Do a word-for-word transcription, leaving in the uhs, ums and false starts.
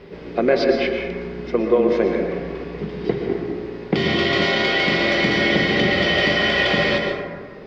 A message from Goldfinger.